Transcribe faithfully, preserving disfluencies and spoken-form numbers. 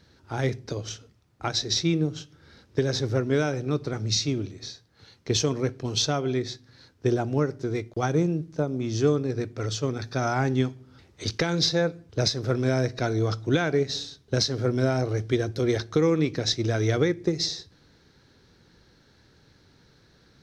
a estos asesinos de las enfermedades no transmisibles que son responsables de la muerte de cuarenta millones de personas cada año: el cáncer, las enfermedades cardiovasculares, las enfermedades respiratorias crónicas y la diabetes.